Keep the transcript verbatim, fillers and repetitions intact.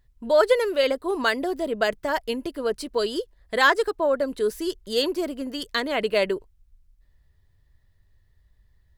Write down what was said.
భోజనం వేళకు మండోదరి భర్త ఇంటికి వచ్చిపోయి రాజకపోవటం చూసి ఏం జరిగింది అని అడిగాడు.